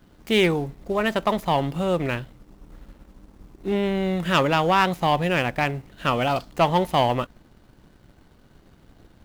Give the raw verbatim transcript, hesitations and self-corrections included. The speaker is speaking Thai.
จิวกูว่าน่าจะต้องซ้อมเพิ่มนะอืมหาเวลาว่างซ้อมให้หน่อยละกันหาเวลาแบบจองห้องซ้อมอะ